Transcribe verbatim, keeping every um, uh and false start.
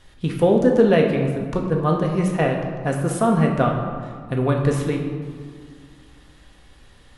He folded the leggings and put them under his head as the sun had done, and went to sleep.